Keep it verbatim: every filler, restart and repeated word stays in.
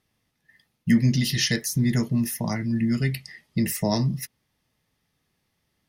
Jugendliche schätzen wiederum vor allem Lyrik in Form